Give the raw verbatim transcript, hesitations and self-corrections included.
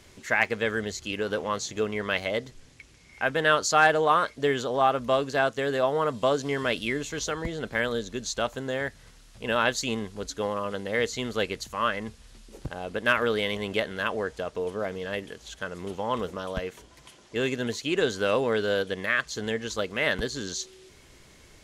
track of every mosquito that wants to go near my head. I've been outside a lot. There's a lot of bugs out there. They all want to buzz near my ears for some reason. Apparently there's good stuff in there. You know, I've seen what's going on in there. It seems like it's fine, uh, but not really anything getting that worked up over. I mean, I just kind of move on with my life. You look at the mosquitoes, though, or the, the gnats, and they're just like, man, this is